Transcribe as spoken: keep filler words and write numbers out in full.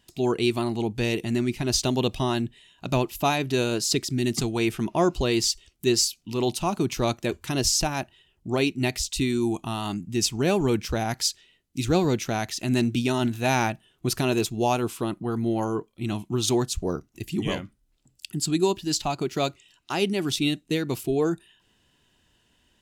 explore Avon a little bit, and then we kind of stumbled upon, about five to six minutes away from our place, this little taco truck that kind of sat right next to um, this railroad tracks, these railroad tracks, and then beyond that was kind of this waterfront where more, you know, resorts were, if you will. Yeah. And so we go up to this taco truck. I had never seen it there before.